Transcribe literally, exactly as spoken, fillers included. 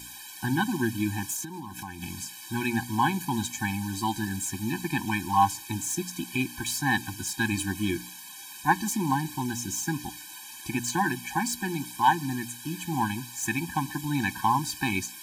Another review had similar findings, noting that mindfulness training resulted in significant weight loss in sixty-eight percent of the studies reviewed. Practicing mindfulness is simple. To get started, try spending five minutes each morning sitting comfortably in a calm space